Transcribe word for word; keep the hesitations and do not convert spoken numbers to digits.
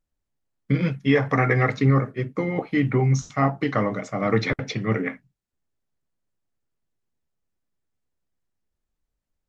Mm-mm, iya, pernah dengar cingur. Itu hidung sapi kalau nggak salah, rujak cingur ya.